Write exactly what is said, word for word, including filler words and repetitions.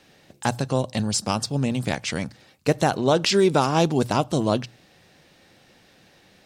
ethical, and responsible manufacturing. Get that luxury vibe without the luxury.